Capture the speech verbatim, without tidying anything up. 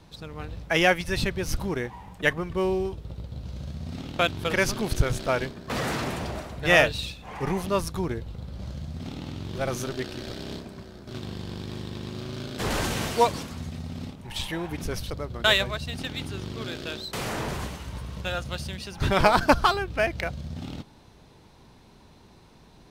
Normalnie. A ja widzę siebie z góry. Jakbym był w kreskówce, stary. Nie, równo z góry. Zaraz zrobię klipa. Ło! Musisz mi mówić, co jest przede mną. A, ja właśnie cię widzę z góry też. Teraz właśnie mi się zmieniło. Ale beka.